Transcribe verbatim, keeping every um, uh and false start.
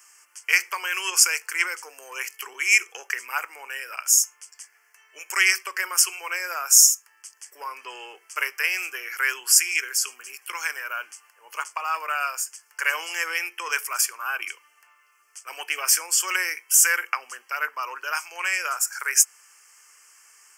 Esto a menudo se describe como destruir o quemar monedas. Un proyecto quema sus monedas cuando pretende reducir el suministro general. En otras palabras, crea un evento deflacionario. La motivación suele ser aumentar el valor de las monedas,